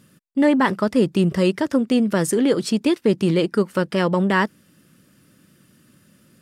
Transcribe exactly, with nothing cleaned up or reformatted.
nơi bạn có thể tìm thấy các thông tin và dữ liệu chi tiết về tỷ lệ cược và kèo bóng đá.